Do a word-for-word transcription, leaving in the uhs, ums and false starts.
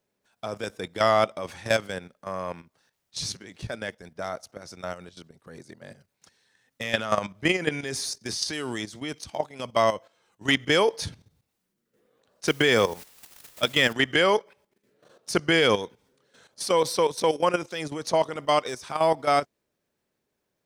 uh, that the God of heaven um, just been connecting dots, Pastor Nyron. It's just been crazy, man. And um, being in this, this series, we're talking about rebuilt to build. Again, rebuilt to build. So, so, so one of the things we're talking about is how God